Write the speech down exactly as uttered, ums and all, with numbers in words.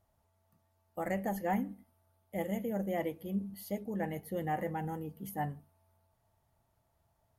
Horretaz gain, erregeordearekin sekulan ez zuen harreman onik izan.